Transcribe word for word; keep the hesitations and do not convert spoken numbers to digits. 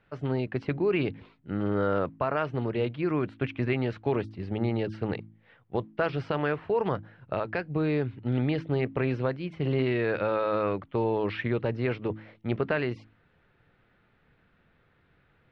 разные категории по-разному реагируют с точки зрения скорости изменения цены. Вот та же самая форма, как бы местные производители, кто шьет одежду, не пытались